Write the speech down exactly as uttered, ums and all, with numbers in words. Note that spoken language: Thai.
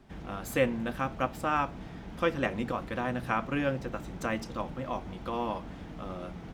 เซ็นนะครับรับทราบถ้อยแถลงนี้ก่อนก็ได้นะครับเรื่องจะตัดสินใจจะออกไม่ออกนี่ก็